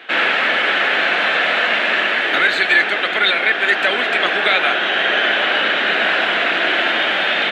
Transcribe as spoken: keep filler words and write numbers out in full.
A ver si el director nos pone la rep de esta última jugada.